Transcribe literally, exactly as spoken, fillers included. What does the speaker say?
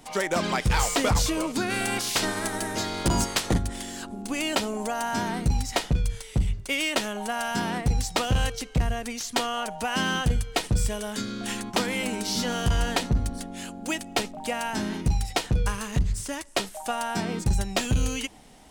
Straight up like alfalfa. Situations will arise in our lives, but you gotta be smart about it. Celebrations with the guys I sacrificed, cause I knew you